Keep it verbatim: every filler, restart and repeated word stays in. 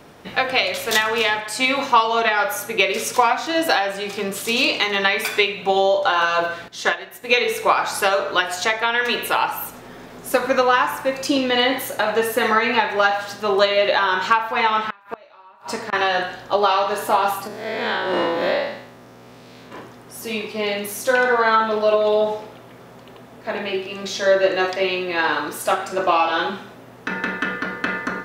Okay, so now we have two hollowed out spaghetti squashes, as you can see, and a nice big bowl of shredded spaghetti squash. So let's check on our meat sauce. So for the last fifteen minutes of the simmering, I've left the lid um, halfway on, halfway off to kind of allow the sauce to... So you can stir it around a little, kind of making sure that nothing um, stuck to the bottom.